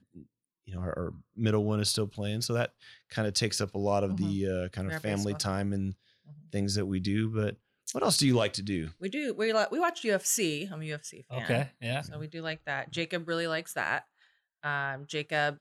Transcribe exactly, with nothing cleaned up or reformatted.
you know, our, our middle one is still playing. So that kind of takes up a lot of mm-hmm. the uh, kind of Our family time and mm-hmm. things that we do. But what else do you like to do? We do. We like, we watch U F C. I'm a U F C fan. Okay. Yeah. So we do like that. Jacob really likes that. Um, Jacob